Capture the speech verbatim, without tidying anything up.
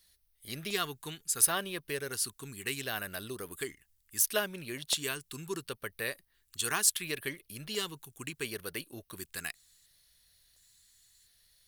இந்தியாவுக்கும் சசானியப் பேரரசுக்கும் இடையிலான நல்லுறவுகள் இஸ்லாமின் எழுச்சியால் துன்புறுத்தப்பட்ட ஜொராஸ்ட்ரியர்கள் இந்தியாவுக்கு குடிபெயர்வதை ஊக்குவித்தன.